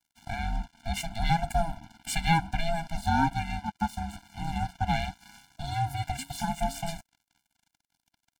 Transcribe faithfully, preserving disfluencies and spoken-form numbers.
É, eu lembro que eu cheguei a abrir o episódio, né, passou uns minutos por aí, e eu vi aquelas pessoas assim,